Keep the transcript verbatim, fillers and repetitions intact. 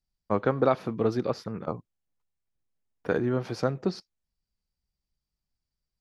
هو كان بيلعب في البرازيل اصلا الاول، تقريبا في سانتوس.